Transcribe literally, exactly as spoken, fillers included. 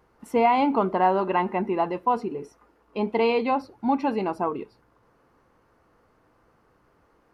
Se ha encontrado gran cantidad de fósiles, entre ellos muchos dinosaurios.